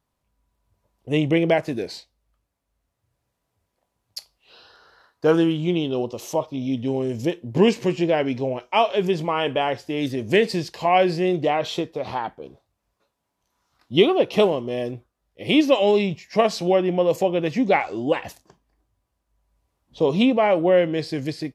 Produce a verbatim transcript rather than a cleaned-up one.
And then you bring it back to this. W W E, you need to know what the fuck are you doing. Vin- Bruce Pritchard got to be going out of his mind backstage if Vince is causing that shit to happen. You're going to kill him, man. And he's the only trustworthy motherfucker that you got left. So he might wear Mister Vince